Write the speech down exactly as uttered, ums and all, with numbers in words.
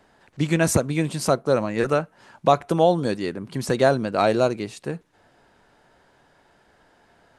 Bir güne sa- bir gün için saklarım hani, ya da baktım olmuyor diyelim. Kimse gelmedi, aylar geçti.